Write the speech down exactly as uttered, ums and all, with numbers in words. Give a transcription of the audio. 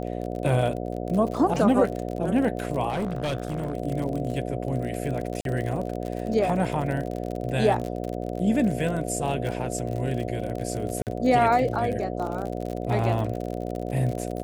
Uh, not I've never I've never cried, but you know you know when you get to the point where you feel like tearing up. Yeah. Hunter x Hunter. Then yeah. even Vinland Saga had some really good episodes. That yeah, I, I get that. I get um, that. And